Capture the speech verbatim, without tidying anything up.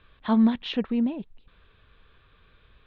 How much should we make?"